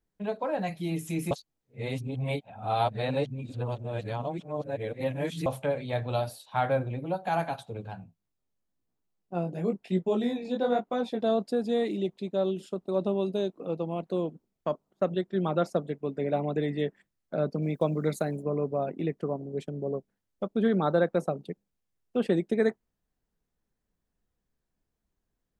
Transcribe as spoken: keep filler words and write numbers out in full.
এটা করে নাকি সিসি সফটওয়্যার ইয়াগুলা হার্ডওয়্যার গুলো কারা কাজ করে খান? আহ দেখো, ট্রিপলির যেটা ব্যাপার সেটা হচ্ছে যে ইলেকট্রিক্যাল, সত্যি কথা বলতে আহ, তোমার তো সব সাবজেক্টের মাদার সাবজেক্ট বলতে গেলে আমাদের এই যে আহ, তুমি কম্পিউটার সায়েন্স বলো বা ইলেকট্রো কমিউনিকেশন বলো, সবকিছুই মাদার একটা সাবজেক্ট। তো সেদিক থেকে